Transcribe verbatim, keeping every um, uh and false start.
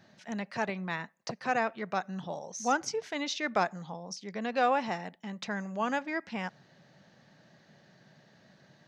and a cutting mat to cut out your buttonholes. Once you've finished your buttonholes, you're going to go ahead and turn one of your pants